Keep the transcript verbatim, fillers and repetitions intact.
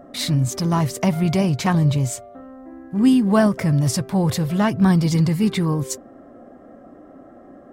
solutions to life's everyday challenges. We welcome the support of like-minded individuals